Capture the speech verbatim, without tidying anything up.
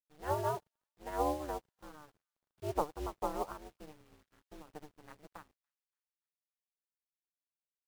แล้วแล้วแล้วแล้วที่บอกว่าต้องมา follow up นี่คือยังไงคะคุณหมอจะเป็นคนนัดหรือเปล่า